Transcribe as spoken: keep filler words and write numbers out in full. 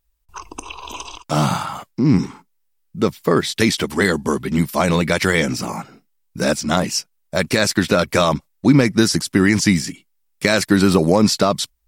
Ah, mmm. The first taste of rare bourbon you finally got your hands on. That's nice. At Caskers dot com, we make this experience easy. Caskers is a one-stop